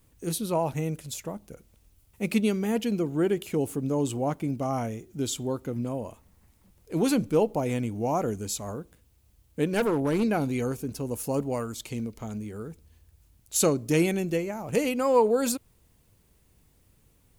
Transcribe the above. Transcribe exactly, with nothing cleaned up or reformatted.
This is all hand-constructed. And can you imagine the ridicule from those walking by this work of Noah? It wasn't built by any water, this ark. It never rained on the earth until the floodwaters came upon the earth. So day in and day out, hey, Noah, where's the...